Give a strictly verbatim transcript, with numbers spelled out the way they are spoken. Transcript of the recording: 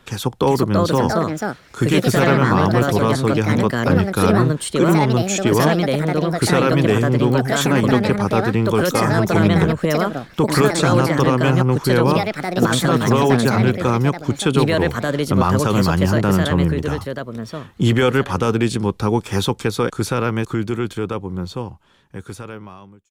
계속 떠오르면서, 계속 떠오르면서 그게 그 사람의 마음을 돌아서게 한 것 아닐까. 끊임없는 추리와 그 사람이 내 행동을 혹시나 이렇게 받아들인 걸까 하는 고민들, 또 그렇지 않았더라면 하는 후회와 혹시나 돌아오지 않을까 하며 구체적으로 망상을 많이 한다는 점입니다. 이별을 받아들이지 못하고 계속해서 그 사람의 글들을 들여다보면서 그 사람의 마음을